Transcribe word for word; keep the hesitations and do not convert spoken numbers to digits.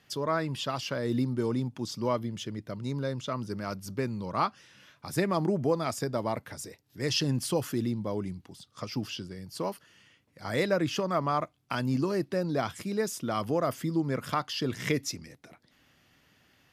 צהריים, שעה שהאלים באולימפוס לא אוהבים שמתאמנים להם שם, זה מעצבן נורא. אז הם אמרו, בוא נעשה דבר כזה. ויש אינסוף אלים באולימפוס, חשוב שזה אינסוף. האל הראשון אמר, אני לא אתן לאכילס לעבור אפילו מרחק של חצי מטר.